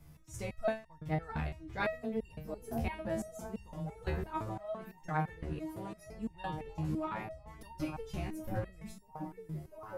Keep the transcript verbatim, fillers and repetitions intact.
stay put or get a ride. Driving under the influence of cannabis is legal. Like with alcohol, if you drive under the influence, you will get a D U I. Don't take the chance of hurting yourself.